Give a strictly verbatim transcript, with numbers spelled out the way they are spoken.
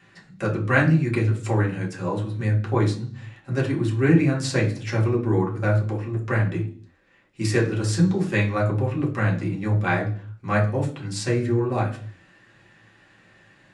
that the brandy you get at foreign hotels was mere poison, and that it was really unsafe to travel abroad without a bottle of brandy. He said that a simple thing like a bottle of brandy in your bag might often save your life.